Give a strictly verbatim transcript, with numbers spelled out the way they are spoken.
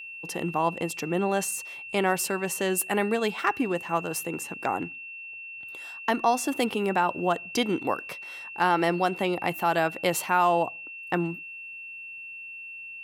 to involve instrumentalists in our services, and I'm really happy with how those things have gone. I'm also thinking about what didn't work. Um, and one thing I thought of is how I'm